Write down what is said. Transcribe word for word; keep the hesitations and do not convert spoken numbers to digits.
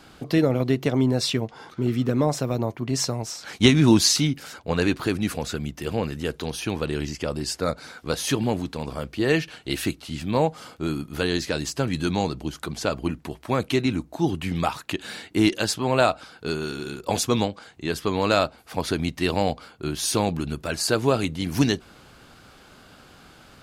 dans leur détermination. Mais évidemment, ça va dans tous les sens. Il y a eu aussi, on avait prévenu François Mitterrand, on a dit attention, Valéry Giscard d'Estaing va sûrement vous tendre un piège. Et effectivement, euh, Valéry Giscard d'Estaing lui demande, brusque comme ça, à brûle-pourpoint, quel est le cours du mark. Et à ce moment-là, euh, en ce moment, et à ce moment-là, François Mitterrand euh, semble ne pas le savoir. Il dit, vous n'êtes